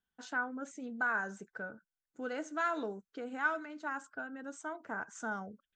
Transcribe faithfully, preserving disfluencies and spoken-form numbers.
achar uma assim básica por esse valor, porque realmente as câmeras são, ca- são.